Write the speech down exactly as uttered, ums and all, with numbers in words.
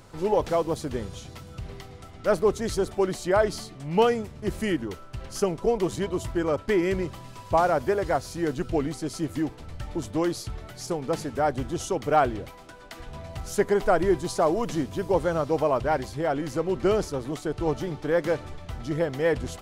no local do acidente. Nas notícias policiais, mãe e filho são conduzidos pela P M para a Delegacia de Polícia Civil. Os dois são da cidade de Sobrália. Secretaria de Saúde de Governador Valadares realiza mudanças no setor de entrega de remédios